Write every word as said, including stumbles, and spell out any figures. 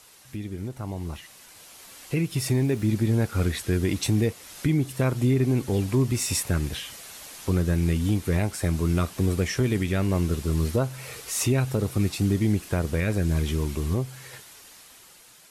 birbirini tamamlar. Her ikisinin de birbirine karıştığı ve içinde bir miktar diğerinin olduğu bir sistemdir. Bu nedenle Yin ve Yang sembolünü aklımızda şöyle bir canlandırdığımızda siyah tarafın içinde bir miktar beyaz enerji olduğunu,